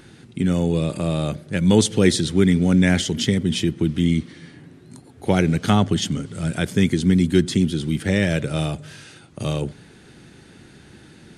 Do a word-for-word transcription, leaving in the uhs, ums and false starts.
You know, uh, uh, at most places, winning one national championship would be quite an accomplishment. I, I think as many good teams as we've had, uh, uh,